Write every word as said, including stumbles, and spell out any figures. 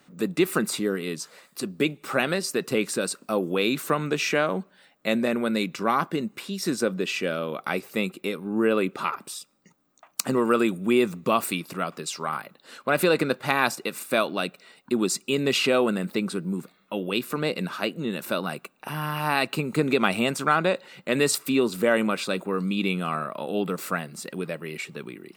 The difference here is it's a big premise that takes us away from the show. And then when they drop in pieces of the show, I think it really pops. And we're really with Buffy throughout this ride. When I feel like in the past, it felt like it was in the show and then things would move away from it and heighten, and it felt like, ah, I can, couldn't get my hands around it. And this feels very much like we're meeting our older friends with every issue that we read.